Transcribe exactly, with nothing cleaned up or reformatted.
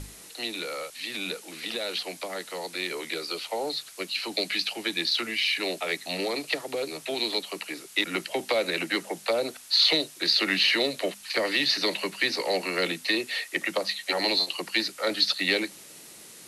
mille villes ou villages ne sont pas raccordés au gaz de France. Donc il faut qu'on puisse trouver des solutions avec moins de carbone pour nos entreprises. Et le propane et le biopropane sont les solutions pour faire vivre ces entreprises en ruralité et plus particulièrement nos entreprises industrielles.